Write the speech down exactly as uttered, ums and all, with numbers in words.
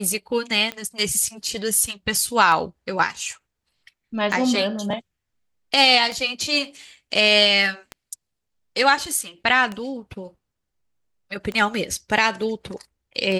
físico, né? Nesse sentido, assim, pessoal, eu acho. Mais A humano, gente, né? é, a gente, é, eu acho assim, para adulto, minha opinião mesmo, para adulto,